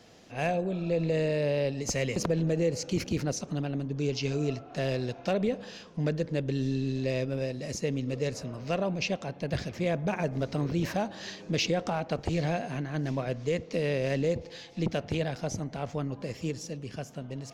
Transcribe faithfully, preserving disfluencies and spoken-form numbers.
ها هو الاسهالات. بالنسبه للمدارس كيف كيف نسقنا مع المندوبيه الجهويه للتربيه ومدتنا بالاسامي المدارس المضره ومش يقع التدخل فيها بعد ما تنظيفها، مش يقع تطهيرها. عندنا معدات الات لتطهيرها، خاصه تعرفوا انه التاثير السلبي خاصه بالنسبه